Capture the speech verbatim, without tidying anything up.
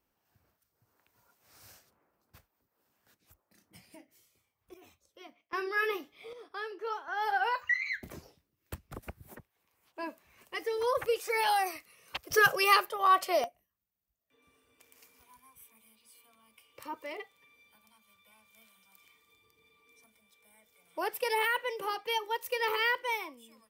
I'm running. I'm going. Uh, uh, it's a Wolfie trailer. It's a, we have to watch it. I don't know, Freddy. I just feel like Puppet. I've been having bad visions. Like something's bad gonna What's gonna happen, Puppet? What's gonna happen? Sure.